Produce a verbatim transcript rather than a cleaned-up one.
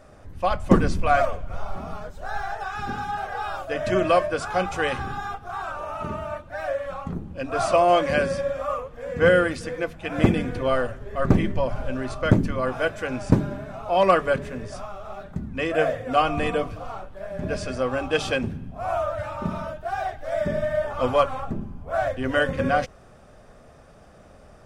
fought for this flag. They too love this country. And the song has very significant meaning to our, our people in respect to our veterans, all our veterans, native, non-native. This is a rendition of what the American National